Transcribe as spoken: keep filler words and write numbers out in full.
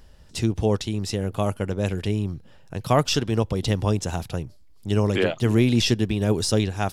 two poor teams here and Cork are the better team. And Cork should have been up by ten points at half time. You know, like yeah. they, they really should have been out of sight at half